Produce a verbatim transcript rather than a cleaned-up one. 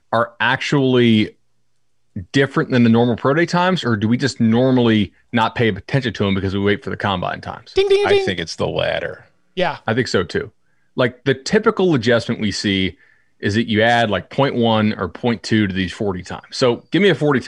are actually different than the normal pro day times, or do we just normally not pay attention to them because we wait for the combine times? Ding, ding, ding. I think it's the latter. Yeah. I think so too. Like the typical adjustment we see is that you add like zero point one or zero point two to these forty times. So give me a forty